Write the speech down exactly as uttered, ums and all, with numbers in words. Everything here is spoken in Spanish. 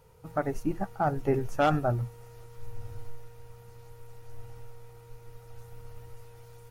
parecida al del sándalo.